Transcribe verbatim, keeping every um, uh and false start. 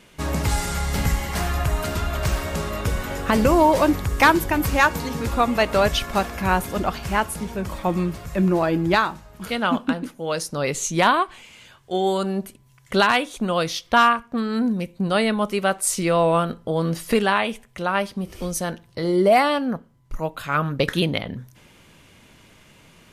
Hallo und ganz, ganz herzlich willkommen bei Deutsch Podcast und auch herzlich willkommen im neuen Jahr. Genau, ein frohes neues Jahr und gleich neu starten mit neuer Motivation und vielleicht gleich mit unserem Lernprogramm beginnen.